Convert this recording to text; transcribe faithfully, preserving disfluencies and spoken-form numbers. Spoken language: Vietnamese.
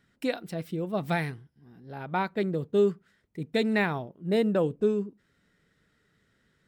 kiệm, trái phiếu và vàng là ba kênh đầu tư. Thì kênh nào nên đầu tư?